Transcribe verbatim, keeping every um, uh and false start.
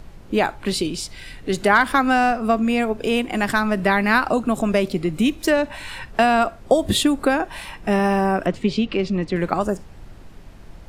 Ja, precies. Dus daar gaan we wat meer op in. En dan gaan we daarna ook nog een beetje de diepte uh, opzoeken. Uh, het fysiek is natuurlijk altijd